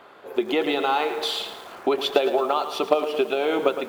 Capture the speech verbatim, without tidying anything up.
the Gibeonites, which they were not supposed to do, but the